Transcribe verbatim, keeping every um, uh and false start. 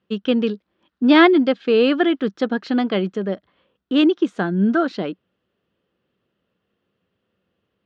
വീക്കെൻഡിൽ ഞാൻ എന്റെ ഫേവറിറ്റ് ഉച്ചഭക്ഷണം കഴിച്ചത് എനിക്ക് സന്തോഷായി.